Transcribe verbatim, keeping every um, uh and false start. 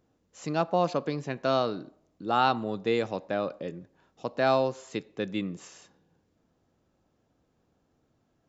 Singapore Shopping Centre La Mode Hotel and Hotel Citadines